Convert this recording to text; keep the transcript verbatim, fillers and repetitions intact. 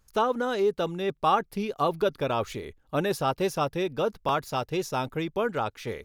પ્રસ્તાવના એ તમને પાઠથી અવગત કરાવશે અને સાથે સાથે ગત પાઠ સાથે સાંકળી પણ રાખશે.